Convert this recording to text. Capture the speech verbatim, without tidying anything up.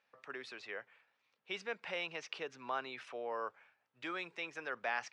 producers here. He's been paying his kids money for doing things in their basketball